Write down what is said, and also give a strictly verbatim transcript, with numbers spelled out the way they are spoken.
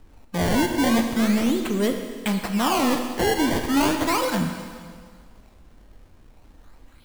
Then when it came into it and tomorrow, it was more time.